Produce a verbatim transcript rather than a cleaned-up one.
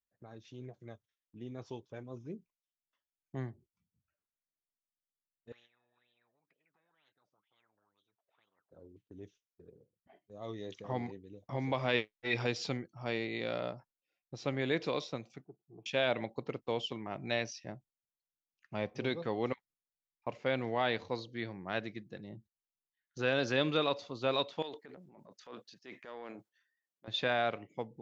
إحنا عايشين، إحنا لينا صوت، فاهم قصدي؟ إمم. آآ وأنت أنت إيه رأيك أصلًا في حوار المميزات تتحرك أو تلِف أو يت أو هم يبقى ليها هم حصل؟ هي هيسم هي هيسيميوليتوا أصلًا فكرة المشاعر من كتر التواصل مع الناس يعني، هيبتدوا بالضبط. يكوّنوا حرفيًا وعي خاص بيهم عادي جدًا يعني، زي زيّهم زي الأطف زي الأطفال كده، لمّا الأطفال بتبتدي تكوّن مشاعر الحب